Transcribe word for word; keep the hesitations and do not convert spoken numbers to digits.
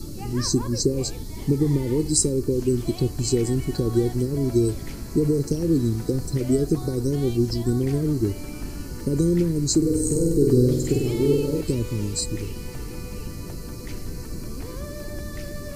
ریشه گوشه‌اش ما به موادی سر کار داریم که تا پیش از این تو طبیعت نبوده، یا بهتر بگیم در طبیعت بدن و وجود ما نبوده. بدن ما همیشه با خاک و درخت و هوا و آب در تماس بوده.